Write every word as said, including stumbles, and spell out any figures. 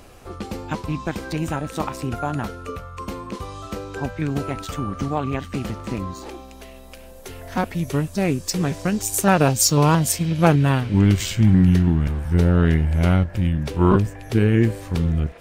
Happy birthday Zareth o Asilbana. Hope you get to do all your favorite things. Happy birthday to my friend Sara Soa Silvana. Wishing you a very happy birthday from the